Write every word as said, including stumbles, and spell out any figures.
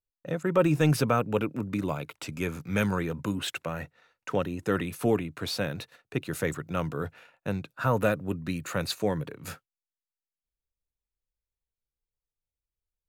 Everybody thinks about what it would be like to give memory a boost by twenty, thirty, forty percent, pick your favorite number, and how that would be transformative.